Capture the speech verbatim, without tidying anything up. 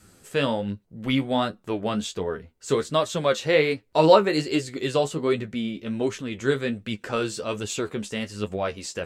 film, we want the one story. So it's not so much, hey, a lot of it is, is, is also going to be emotionally driven because of the circumstances of why he stepped